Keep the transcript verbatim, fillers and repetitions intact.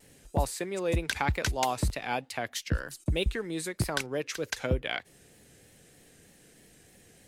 while simulating packet loss to add texture. Make your music sound rich with codec.